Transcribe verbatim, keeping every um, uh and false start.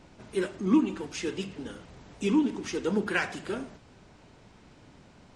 era l'única opció digna i l'única opció democràtica